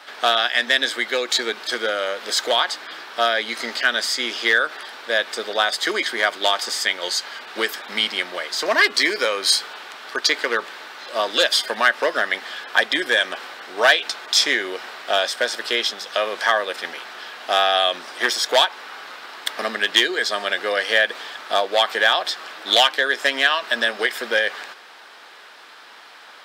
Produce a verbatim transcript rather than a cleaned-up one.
Uh, and then as we go to the to the, the squat, uh, you can kind of see here that uh, the last two weeks we have lots of singles with medium weight. So when I do those particular uh, lifts for my programming, I do them right to uh, specifications of a powerlifting meet. Um, here's the squat. What I'm going to do is I'm going to go ahead, uh, walk it out, lock everything out, and then wait for the